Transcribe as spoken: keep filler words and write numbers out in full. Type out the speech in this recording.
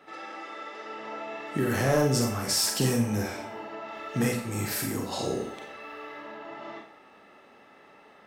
Your hands on my skin make me feel whole.